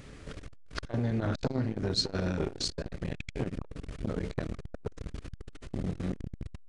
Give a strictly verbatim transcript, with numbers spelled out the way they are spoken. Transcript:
And then uh, somewhere here there's a static mesh that we can mm-hmm.